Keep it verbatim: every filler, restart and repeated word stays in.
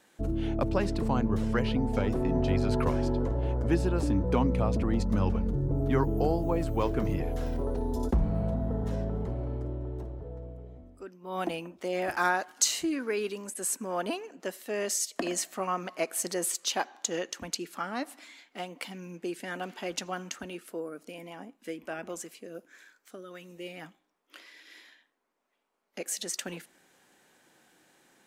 a place to find refreshing faith in Jesus Christ. Visit us in Doncaster, East Melbourne. You're always welcome here. Good morning. There are two readings this morning. The first is from Exodus chapter twenty-five and can be found on page one twenty-four of the N I V Bibles if you're following there. Exodus twenty-five.